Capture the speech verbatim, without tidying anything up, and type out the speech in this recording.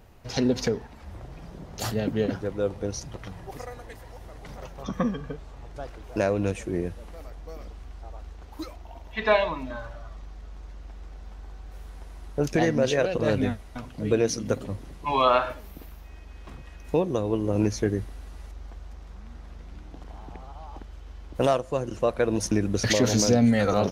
تحلبتو تحلب يا جاب له أربعين صفر لعونا شويه حتى الفريم هذه طلع بلا صدقها هو والله والله نسري انا اعرف واحد الفاكر مثلي يلبس شوف الزميل غلط